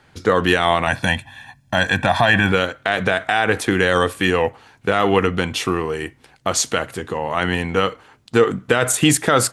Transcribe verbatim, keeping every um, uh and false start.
Darby Allin, I think, uh, at the height of the at that Attitude Era feel, that would have been truly a spectacle. I mean, the the that's he's